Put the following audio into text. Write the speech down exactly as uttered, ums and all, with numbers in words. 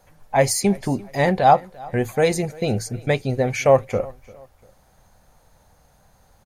I seem to end up rephrasing things and making them shorter.